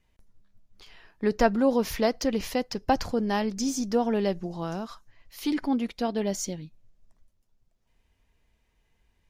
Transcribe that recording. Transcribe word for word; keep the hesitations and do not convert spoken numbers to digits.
Le tableau reflète les fêtes patronales d'Isidore le Laboureur, fil conducteur de la série.